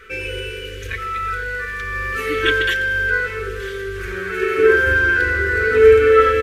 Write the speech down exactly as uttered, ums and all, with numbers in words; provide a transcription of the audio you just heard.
That could be good.